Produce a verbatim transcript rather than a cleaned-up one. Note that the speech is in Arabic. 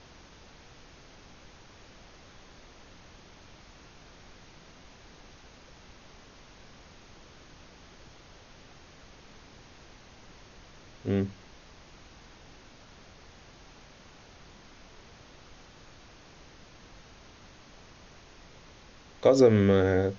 مم. كاظم،